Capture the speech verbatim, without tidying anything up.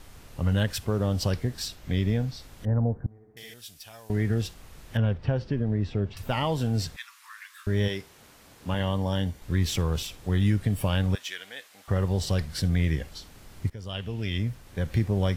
I'm an expert on psychics, mediums, animal communicators, and tarot readers, and I've tested and researched thousands in order to create my online resource where you can find legitimate, incredible psychics and mediums. Because I believe that people like